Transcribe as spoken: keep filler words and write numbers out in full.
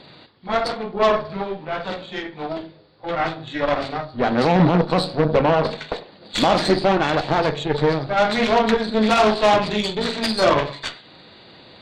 ما تبغوا جو لا تمشي كون عند جيراننا يعني هم هالقصف والدمار ما خفان على حالك شيخين فاهمين هم بإذن الله وصامدين بإذن الله